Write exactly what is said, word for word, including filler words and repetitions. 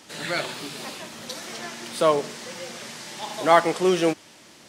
So, in our conclusion,